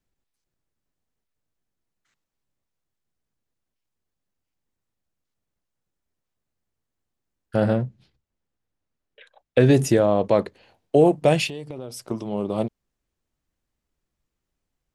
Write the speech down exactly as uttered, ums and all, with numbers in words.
Hı hı. Evet ya bak, o ben şeye kadar sıkıldım orada. Hani